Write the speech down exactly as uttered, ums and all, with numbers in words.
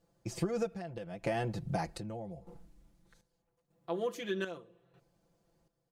through the pandemic and back to normal. I want you to know